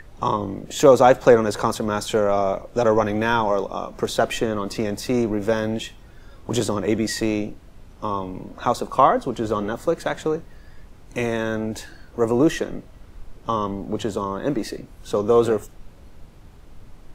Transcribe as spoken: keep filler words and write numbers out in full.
Um, shows I've played on as Concertmaster uh, that are running now are uh, Perception on T N T, Revenge, which is on A B C, um, House of Cards, which is on Netflix actually, and Revolution, um, which is on N B C. So those are